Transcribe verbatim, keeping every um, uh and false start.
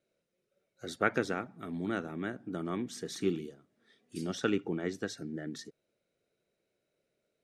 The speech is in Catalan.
Es va casar amb una dama de nom Cecília i no se li coneix descendència.